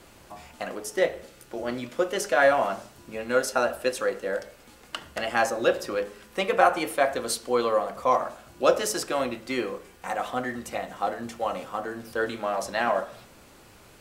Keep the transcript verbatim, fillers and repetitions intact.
and it would stick. But when you put this guy on, you're going to notice how that fits right there, and it has a lip to it. Think about the effect of a spoiler on a car. What this is going to do at one hundred ten, one hundred twenty, one hundred thirty miles an hour,